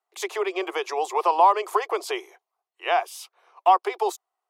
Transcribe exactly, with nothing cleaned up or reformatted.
executing individuals with alarming frequency. Yes, our people's